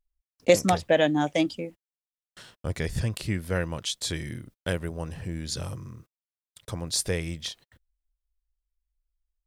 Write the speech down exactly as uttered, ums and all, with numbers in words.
It's okay. Much better now. Thank you. Okay, thank you very much to everyone who's um come on stage